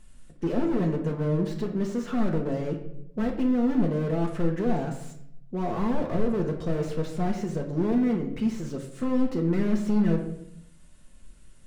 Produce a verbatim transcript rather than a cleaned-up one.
At the other end of the room stood Missus Hardaway, wiping the lemonade off her dress, while all over the place were slices of lemon and pieces of fruit and maraschino